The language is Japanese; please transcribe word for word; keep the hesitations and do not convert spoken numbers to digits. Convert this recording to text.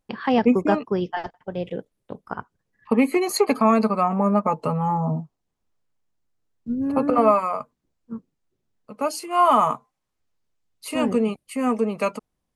早く飛び級、学位が取れるとか。飛び級について考えたことはあんまなかったな。うたーん。だ、私が中学はい。に、中学にいた